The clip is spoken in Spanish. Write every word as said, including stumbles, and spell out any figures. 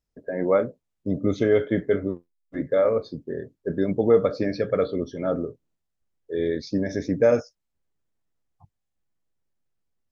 están igual. Incluso yo estoy perjudicado, así que te pido un poco de paciencia para solucionarlo. Eh, si necesitas,